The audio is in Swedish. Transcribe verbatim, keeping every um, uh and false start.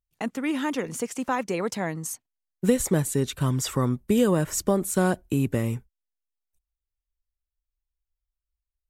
and three sixty-five day returns. This message comes from B O F sponsor eBay.